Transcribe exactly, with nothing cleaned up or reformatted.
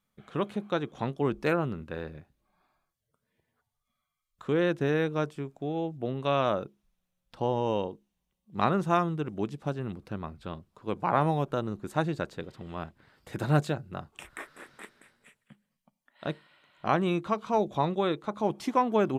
그렇게까지 광고를 때렸는데 그에 대해 가지고 뭔가 더 많은 사람들을 모집하지는 못할 망정 그걸 말아먹었다는 그 사실 자체가 정말 대단하지 않나. 아니, 아니 카카오 광고에 카카오 티 광고에